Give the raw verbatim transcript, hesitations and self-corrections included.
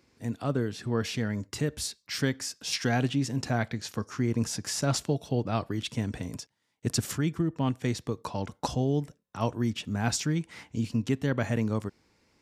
and others who are sharing tips, tricks, strategies, and tactics for creating successful cold outreach campaigns. It's a free group on Facebook called Cold Outreach Mastery, and you can get there by heading over